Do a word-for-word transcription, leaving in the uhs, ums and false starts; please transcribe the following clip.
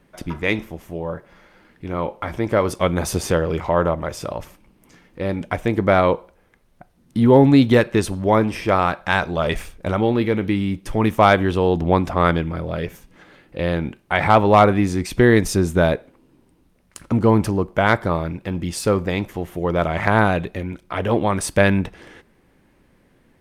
to be thankful for, you know, I think I was unnecessarily hard on myself. And I think about, you only get this one shot at life, and I'm only going to be twenty-five years old one time in my life. And I have a lot of these experiences that I'm going to look back on and be so thankful for that I had. And I don't want to spend